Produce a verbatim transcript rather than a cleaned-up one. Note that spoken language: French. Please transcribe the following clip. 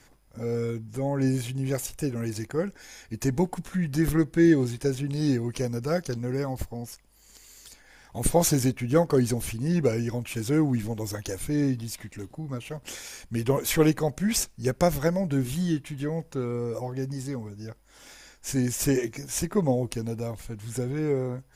euh, dans les universités, dans les écoles, était beaucoup plus développée aux États-Unis et au Canada qu'elle ne l'est en France. En France, les étudiants, quand ils ont fini, bah, ils rentrent chez eux ou ils vont dans un café, ils discutent le coup, machin. Mais dans- sur les campus, il n'y a pas vraiment de vie étudiante euh, organisée, on va dire. C'est c'est- c'est comment au Canada, en fait? Vous avez... euh,